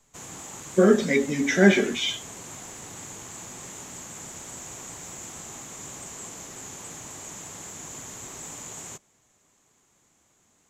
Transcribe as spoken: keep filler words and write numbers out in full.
Birds make new treasures.